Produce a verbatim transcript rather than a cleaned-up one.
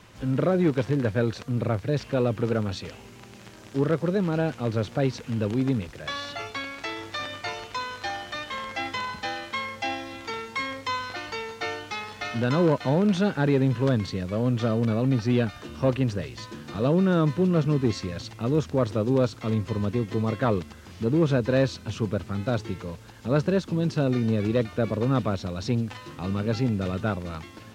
Ràdio Castelldefels refresca la programació. Us recordem ara els espais d'avui dimecres. De nou a onze, àrea d'influència. De onze a una del migdia, Hawkins Days. A la una en punt les notícies. A dos quarts de dues, a l'informatiu comarcal. De dues a tres, a Superfantástico. A les tres comença la línia directa per donar pas a les cinc al magazín de la tarda.